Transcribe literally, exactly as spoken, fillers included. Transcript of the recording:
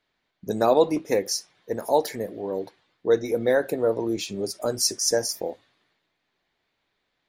The novel depicts an alternate world where the American Revolution was unsuccessful.